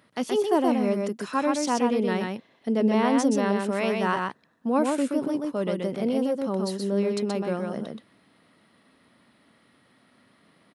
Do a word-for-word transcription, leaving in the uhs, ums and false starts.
I think, I think that, that I heard the Cotter Saturday Night and A Man's a Man for a That more frequently quoted than any other poems familiar to my girlhood.